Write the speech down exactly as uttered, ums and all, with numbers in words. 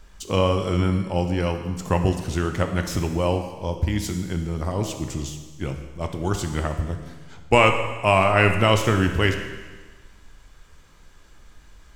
Uh, and then all the albums crumbled because they were kept next to the well uh, piece in, in the house, which was, you know, not the worst thing that happened there. But uh, I have now started replacing